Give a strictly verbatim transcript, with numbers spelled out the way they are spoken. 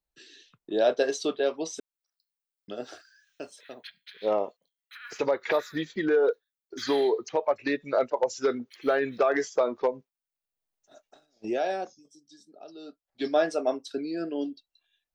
Ja, da ist so der Russe, ne? Also. Ja. Ist aber krass, wie viele so Top-Athleten einfach aus diesem kleinen Dagestan kommen. Ja, ja, die, die sind alle gemeinsam am Trainieren und